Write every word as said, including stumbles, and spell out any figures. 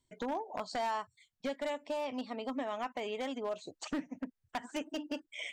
tú, o sea, yo creo que mis amigos me van a pedir el divorcio. Así,